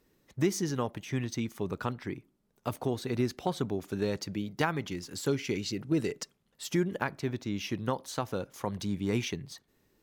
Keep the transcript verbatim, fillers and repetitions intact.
This is an opportunity for the country. Of course, it is possible for there to be damages associated with it. Student activities should not suffer from deviations.